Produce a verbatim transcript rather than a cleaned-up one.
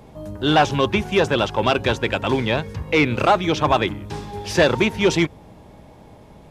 Las noticias de las comarcas de Cataluña en Radio Sabadell. Servicios y...